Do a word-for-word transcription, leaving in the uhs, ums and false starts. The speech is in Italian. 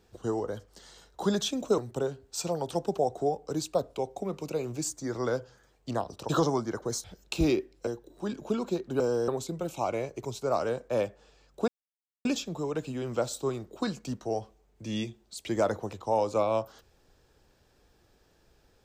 ore. Quelle cinque ore saranno troppo poco rispetto a come potrei investirle in altro. Che cosa vuol dire questo? Che eh, que- quello che dobbiamo sempre fare e considerare è quelle cinque ore che io investo in quel tipo di spiegare qualche cosa,